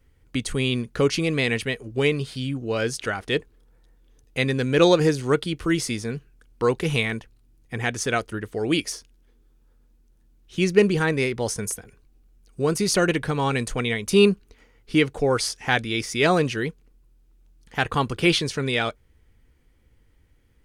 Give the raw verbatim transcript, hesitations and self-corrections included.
between coaching and management when he was drafted, and in the middle of his rookie preseason, broke a hand and had to sit out three to four weeks. He's been behind the eight ball since then. Once he started to come on in twenty nineteen, he of course had the A C L injury, had complications from the out.